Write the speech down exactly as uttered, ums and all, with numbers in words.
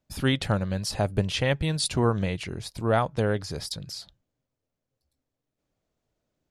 Three tournaments have been Champions Tour majors throughout their existence.